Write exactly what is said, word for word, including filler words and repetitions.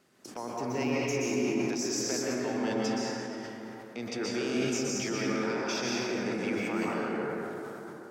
Spontaneity, the suspended moment, intervenes during action in the viewfinder.